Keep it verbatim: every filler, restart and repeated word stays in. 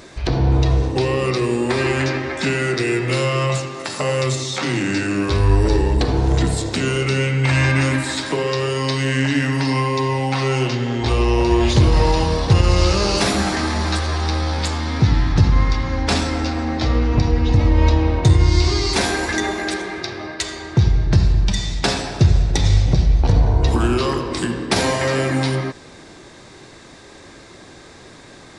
Wide awake, getting up, I see you. It's getting heated, slowly blowing those open. Preoccupied.